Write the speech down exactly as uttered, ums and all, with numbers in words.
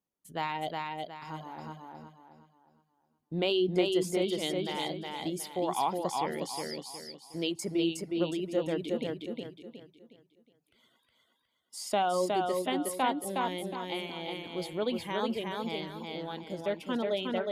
that that uh, made the decision that these four officers need to be relieved of their duty. So, so the defense got on and was really hounding him on because they're trying to lay their